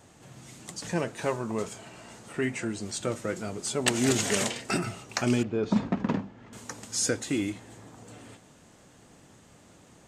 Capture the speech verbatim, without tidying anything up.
It's kind of covered with creatures and stuff right now, but several years ago I made this settee